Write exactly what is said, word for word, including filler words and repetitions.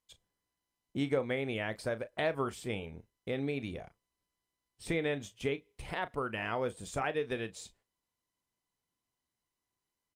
egomaniacs I've ever seen in media. C N N's Jake Tapper now has decided that it's